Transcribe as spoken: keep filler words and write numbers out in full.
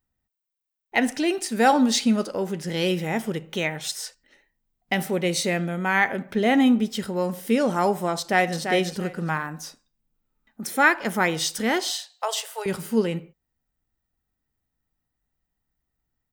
En het klinkt wel misschien wat overdreven hè, voor de kerst en voor december, maar een planning biedt je gewoon veel houvast tijdens Tijdens deze drukke maand. Want vaak ervaar je stress als je voor je gevoel in